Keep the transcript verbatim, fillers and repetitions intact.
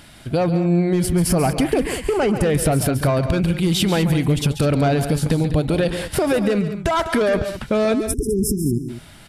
Mi spune să la cred că e mai interesant să-l caut, pentru că e și mai înfricoșător, mai ales că suntem în pădure, să vedem dacă... Uh,